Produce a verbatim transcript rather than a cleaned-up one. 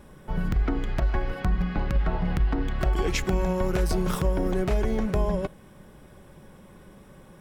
یک بار از این خانه بریم با